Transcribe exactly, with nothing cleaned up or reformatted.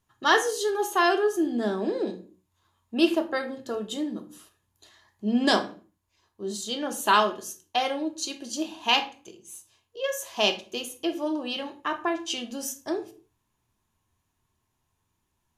Mas os dinossauros não? Mika perguntou de novo. Não, os dinossauros eram um tipo de répteis e os répteis evoluíram a partir dos anfíbios.